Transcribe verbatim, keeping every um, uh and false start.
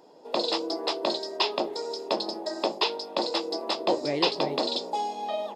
Upgrade, upgrade.